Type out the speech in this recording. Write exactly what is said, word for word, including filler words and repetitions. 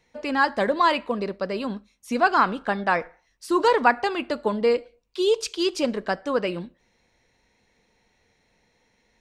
த்தினால் தடுமாறிக் கொண்டிருப்பதையும் சிவகாமி கண்டாள். சுகர் வட்டமிட்டு கொண்டு கீச் கீச் என்று கத்துவதையும்